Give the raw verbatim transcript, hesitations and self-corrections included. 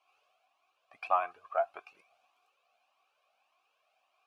declined rapidly.